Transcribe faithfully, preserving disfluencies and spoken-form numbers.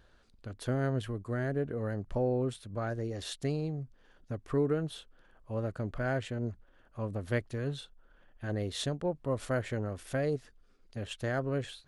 The terms were granted or imposed by the esteem, the prudence, or the compassion of the victors, and a simple profession of faith established